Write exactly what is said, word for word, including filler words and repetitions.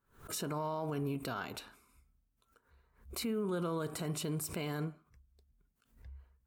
at all when you died. Too little attention span.